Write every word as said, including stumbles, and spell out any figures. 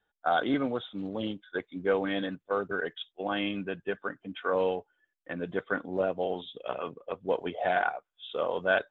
uh, even with some links that can go in and further explain the different control and the different levels of, of what we have. So that